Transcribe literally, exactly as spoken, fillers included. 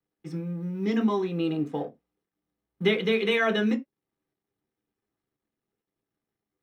is minimally meaningful. They they they are the